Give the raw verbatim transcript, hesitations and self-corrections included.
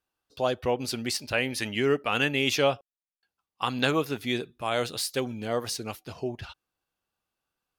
supply problems in recent times in Europe and in Asia, I'm now of the view that buyers are still nervous enough to hold